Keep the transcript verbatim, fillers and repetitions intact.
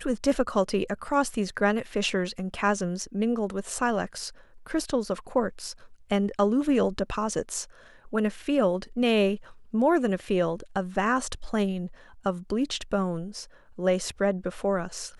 with difficulty across these granite fissures and chasms mingled with silex, crystals of quartz, and alluvial deposits, when a field, nay, more than a field, a vast plain of bleached bones, lay spread before us.